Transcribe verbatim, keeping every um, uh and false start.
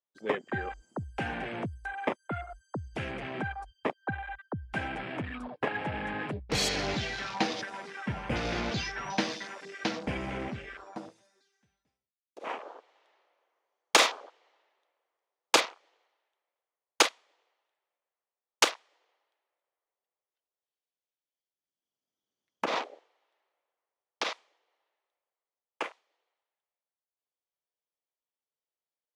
they appear.